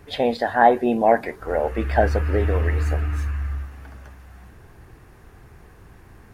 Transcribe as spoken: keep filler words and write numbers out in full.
changed to Hy-Vee Market Grill because of legal reasons.